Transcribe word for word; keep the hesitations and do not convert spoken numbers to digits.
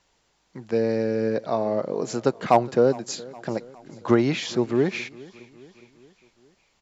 There are was it the counter that's kind of like grayish, silverish?